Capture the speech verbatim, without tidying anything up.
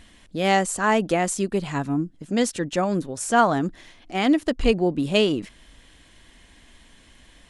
Yes, I guess you could have him, if Mister Jones will sell him, and if the pig will behave.